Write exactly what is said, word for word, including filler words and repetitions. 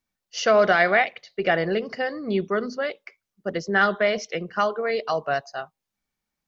Shaw Direct began in Lincoln, New Brunswick, but is now based in Calgary, Alberta.